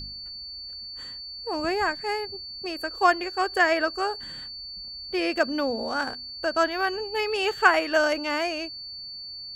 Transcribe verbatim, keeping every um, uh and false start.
หนูก็อยากให้มีสักคนที่เข้าใจแล้วก็ดีกับหนูอะแต่ตอนนี้มันไม่มีใครเลยไง